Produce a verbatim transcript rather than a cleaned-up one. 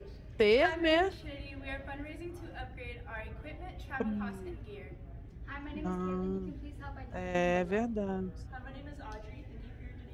Say it, man. We are fundraising to upgrade our equipment, travel costs, and gear. Hi, my name is Kaylee. You can please help by É verdade. Hi, my name is Audrey.